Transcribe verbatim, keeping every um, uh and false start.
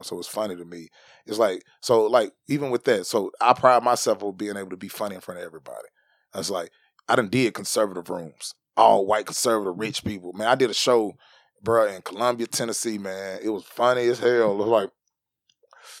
So it's funny to me. It's like, so like, even with that, so I pride myself on being able to be funny in front of everybody. It's like, I done did conservative rooms, all white conservative rich people. Man, I did a show, bro, in Columbia, Tennessee, man. It was funny as hell. It was like,